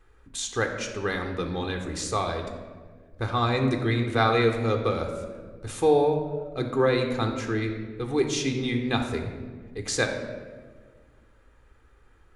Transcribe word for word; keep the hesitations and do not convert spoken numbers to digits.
stretched around them on every side. Behind the green valley of her birth, before a grey country of which she knew nothing except